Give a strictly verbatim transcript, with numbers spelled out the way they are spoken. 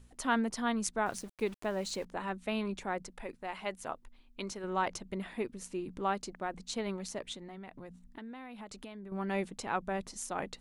a time the tiny sprouts of good fellowship that have vainly tried to poke their heads up into the light had been hopelessly blighted by the chilling reception they met with, and Mary had again been won over to Alberta's side